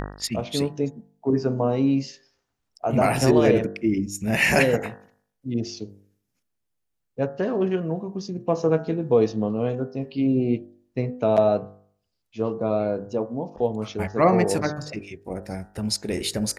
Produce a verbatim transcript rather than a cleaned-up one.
Sim, Acho que não sim. tem coisa mais a daquela Brasileiro do época. que isso, né? É, isso. E até hoje eu nunca consegui passar daquele boss, mano. Eu ainda tenho que tentar jogar de alguma forma, Mas Shadow of the provavelmente você vai Colossus. conseguir, pô. Tá, estamos, cre- estamos